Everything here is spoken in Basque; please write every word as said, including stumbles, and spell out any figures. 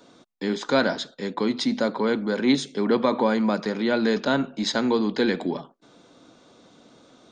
Euskaraz ekoitzitakoek, berriz, Europako hainbat herrialdetan izango dute lekua.